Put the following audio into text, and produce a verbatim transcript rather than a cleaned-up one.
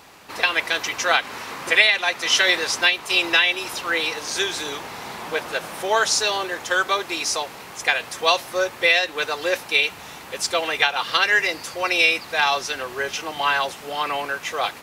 Town and Country truck. Today I'd like to show you this nineteen ninety-three Isuzu with the four-cylinder turbo diesel. It's got a twelve foot bed with a lift gate. It's only got one hundred twenty-eight thousand original miles, one owner truck.